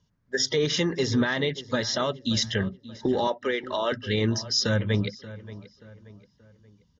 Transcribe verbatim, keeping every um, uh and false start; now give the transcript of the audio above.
The station is managed by Southeastern, who operate all trains serving it.